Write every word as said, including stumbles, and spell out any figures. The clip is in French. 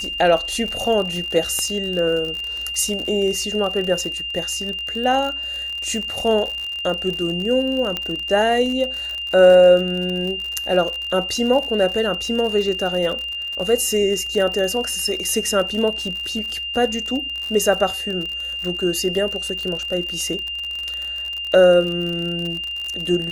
Alors, tu prends du persil, euh, si, et si je me rappelle bien, c'est du persil plat. Tu prends un peu d'oignon, un peu d'ail. Euh, alors, un piment qu'on appelle un piment végétarien. En fait, c'est, ce qui est intéressant, c'est, c'est que c'est un piment qui pique pas du tout, mais ça parfume. Donc, euh, c'est bien pour ceux qui mangent pas épicé. Euh, de